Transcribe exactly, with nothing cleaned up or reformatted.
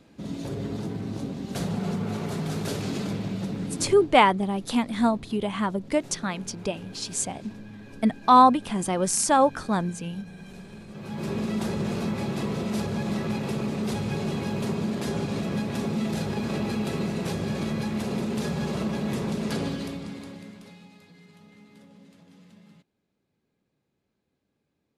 "It's too bad that I can't help you to have a good time today," she said. "And all because I was so clumsy."